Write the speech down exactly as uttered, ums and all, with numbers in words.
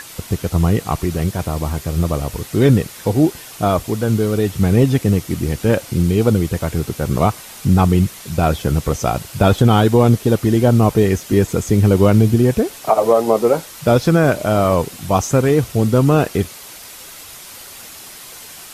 එක තමයි අපි දැන් කතා බහ කරන්න බලාපොරොත්තු වෙන්නේ. ඔහු ෆුඩ් ඇන්ඩ් බෙවරේජ් මැනේජර් කෙනෙක් විදිහට මේ වන විට කටයුතු කරනවා නමින් දර්ශන ප්‍රසාද්. දර්ශන ආයුබෝවන් කියලා පිළිගන්නවා අපේ එස් බී එස් සිංහල ගුවන්විදුලියට. ආයුබෝවන් මధుර. දර්ශන වසරේ හොඳම